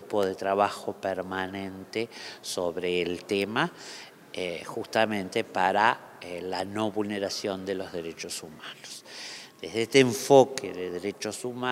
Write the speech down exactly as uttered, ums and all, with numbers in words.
grupo de trabajo permanente sobre el tema, eh, justamente para eh, la no vulneración de los derechos humanos. Desde este enfoque de derechos humanos,